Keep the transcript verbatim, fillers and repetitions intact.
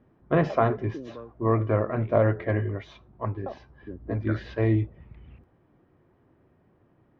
Many scientists work their entire careers on this, and you say